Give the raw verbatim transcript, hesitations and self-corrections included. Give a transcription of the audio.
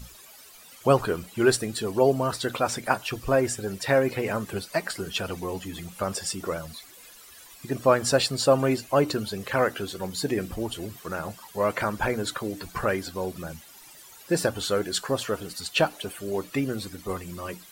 Welcome, you're listening to a Rolemaster Classic actual play set in Terry K. Anther's excellent Shadow World using Fantasy Grounds. You can find session summaries, items and characters on Obsidian Portal, for now, where our campaign is called The Praise of Old Men. This episode is cross-referenced as Chapter four, Demons of the Burning Night,